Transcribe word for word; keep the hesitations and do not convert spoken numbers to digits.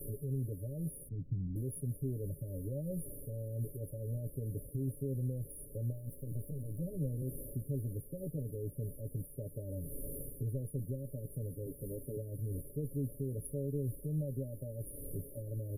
or any device. We can listen to it in high res, and if I want them to pay for the mix and not for the single download it, because of the Skype integration, I can set that up. There's also Dropbox integration, which allows me to quickly create a folder in my Dropbox, which automatically